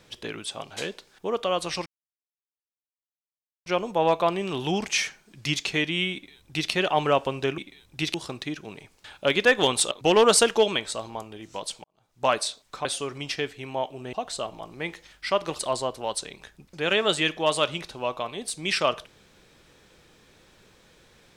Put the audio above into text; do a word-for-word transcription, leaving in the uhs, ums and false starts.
տերության հետ, որը տարածաշրջանում բավականին լուրջ դիրքերի դիրքերը ամրապնդելու դիրքու խնդիր ունի։ Գիտեք ոնց, բոլորս էլ կողմ ենք սահմանների բացմանը, բայց այսօր մինչև հիմա ունենք փակ սահման, մենք շատ գլխ ազատված էինք։ Դեռևս երկու հազար հինգ թվականից մի շարք